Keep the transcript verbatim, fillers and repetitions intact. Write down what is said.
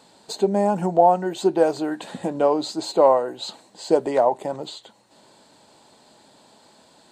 "Just a man who wanders the desert and knows the stars," said the alchemist.